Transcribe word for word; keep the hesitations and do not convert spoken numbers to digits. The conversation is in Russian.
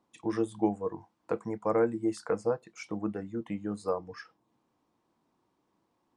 Уже сговору, так не пора ли ей сказать, что выдают ее замуж?